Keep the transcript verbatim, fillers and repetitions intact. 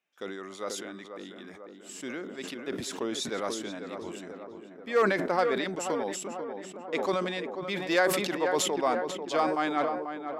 çıkarıyoruz rasyonellikle ilgili. Sürü ve kitle psikolojisi de rasyonelliği bozuyor. Bir örnek daha vereyim, bu son olsun. Ekonominin bir diğer fikir babası olan John Maynard